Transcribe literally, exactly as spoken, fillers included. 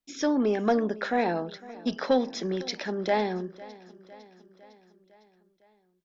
He saw me among the crowd, he called to me to come down.